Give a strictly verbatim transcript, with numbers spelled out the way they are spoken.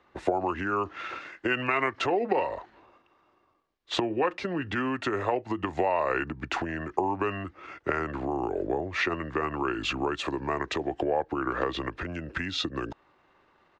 a farmer here in Manitoba. So what can we do to help the divide between urban and rural? Well, Shannon Van Raes, who writes for the Manitoba Cooperator, has an opinion piece in the